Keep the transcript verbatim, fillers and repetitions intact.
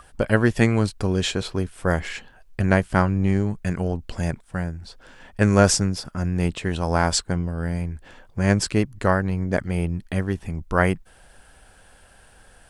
But everything was deliciously fresh, and I found new and old plant friends, and lessons on nature's Alaska moraine, landscape gardening that made everything bright